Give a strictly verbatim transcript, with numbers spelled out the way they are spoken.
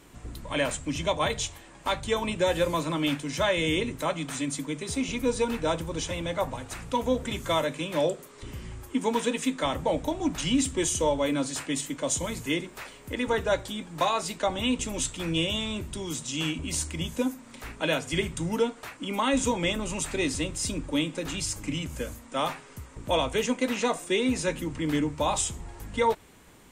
aliás, um gigabyte. Aqui a unidade de armazenamento já é ele, tá? De duzentos e cinquenta e seis gigas e a unidade eu vou deixar em megabytes. Então vou clicar aqui em All e vamos verificar. Bom, como diz, pessoal, aí nas especificações dele, ele vai dar aqui basicamente uns quinhentos de escrita, aliás, de leitura, e mais ou menos uns trezentos e cinquenta de escrita, tá? Olha lá, vejam que ele já fez aqui o primeiro passo, que é o